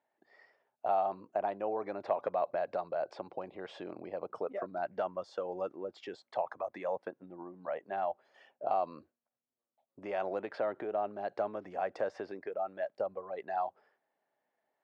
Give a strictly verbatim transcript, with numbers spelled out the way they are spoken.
Um, and I know we're going to talk about Matt Dumba at some point here soon. We have a clip yep. from Matt Dumba, so let, let's just talk about the elephant in the room right now. Um, the analytics aren't good on Matt Dumba. The eye test isn't good on Matt Dumba right now.